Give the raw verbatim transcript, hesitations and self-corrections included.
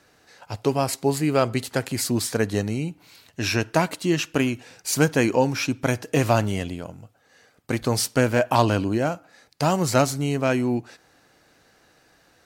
A to vás pozývam byť taký sústredený, že taktiež pri svätej omši pred evanjeliom, pri tom speve Aleluja, tam zaznievajú